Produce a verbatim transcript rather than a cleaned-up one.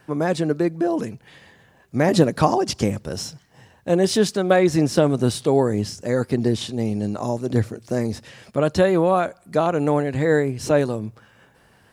Imagine a big building. Imagine a college campus. And it's just amazing, some of the stories, air conditioning and all the different things. But I tell you what, God anointed Harry Salem